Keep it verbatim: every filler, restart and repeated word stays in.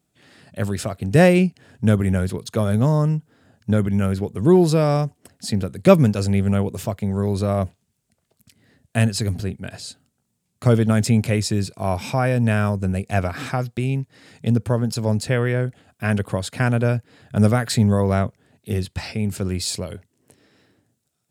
every fucking day. Nobody knows what's going on. Nobody knows what the rules are. It seems like the government doesn't even know what the fucking rules are. And it's a complete mess. COVID nineteen cases are higher now than they ever have been in the province of Ontario and across Canada, and the vaccine rollout is painfully slow.